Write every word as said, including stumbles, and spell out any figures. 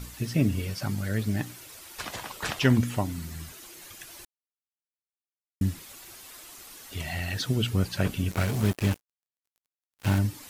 It's in here somewhere, isn't it? Jumfung. Yeah, it's always worth taking your boat with you. Um,